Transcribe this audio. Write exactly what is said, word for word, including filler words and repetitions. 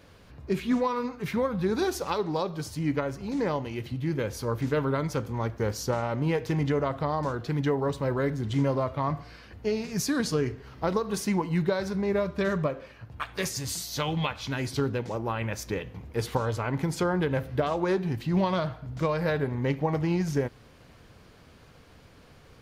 If you want to, if you want to do this, I would love to see you guys email me if you do this, or if you've ever done something like this. Uh, me at timmy joe dot com or timmy joe roast my rigs at gmail dot com. Eh, seriously, I'd love to see what you guys have made out there, but this is so much nicer than what Linus did, as far as I'm concerned. And if Dawid, if you want to go ahead and make one of these and